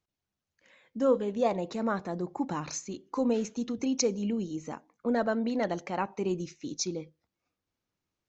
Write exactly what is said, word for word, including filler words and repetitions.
Dove viene chiamata ad occuparsi come istitutrice di Luisa, una bambina dal carattere difficile.